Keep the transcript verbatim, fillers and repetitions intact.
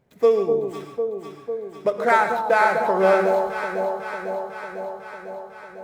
fools, but Christ died for us.